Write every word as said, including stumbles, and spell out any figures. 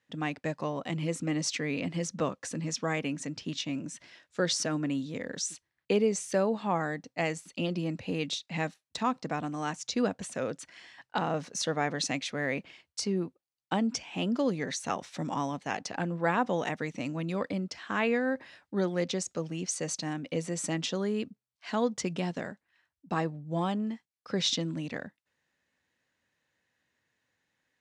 to Mike Bickle and his ministry and his books and his writings and teachings for so many years. It is so hard, as Andy and Paige have talked about on the last two episodes of Survivor Sanctuary, to untangle yourself from all of that, to unravel everything when your entire religious belief system is essentially held together by one Christian leader.